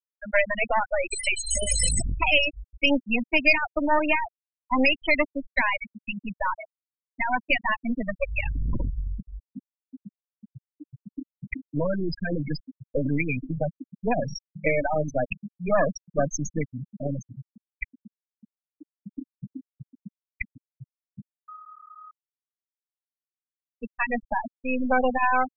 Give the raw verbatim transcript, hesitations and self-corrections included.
And then I got like, hey, things you figured out below yet? And make sure to subscribe if you think you've got it. Now let's get back into the video. Lauren was kind of just agreeing. She's like, yes. And I was like, yes, that's just sticky, honestly. It kind of sucks being voted out.